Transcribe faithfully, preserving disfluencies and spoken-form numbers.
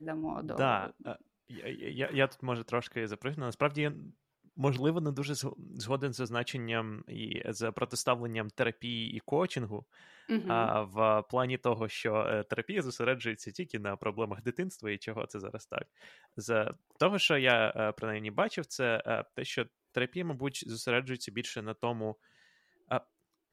для молодого. Так, да. я, я, я тут, може, трошки запригну. Насправді, я, можливо, не дуже згоден з значенням і з протиставленням терапії і коучингу, угу. а в плані того, що терапія зосереджується тільки на проблемах дитинства і чого це зараз так. З того, що я, принаймні, бачив, це те, що терапія, мабуть, зосереджується більше на тому,